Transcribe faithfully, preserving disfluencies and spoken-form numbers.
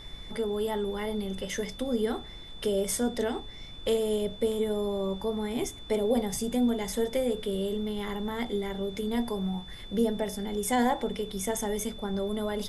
que voy al lugar en el que yo estudio, que es otro, eh, pero ¿cómo es? Pero bueno, sí tengo la suerte de que él me arma la rutina como bien personalizada, porque quizás a veces cuando uno va al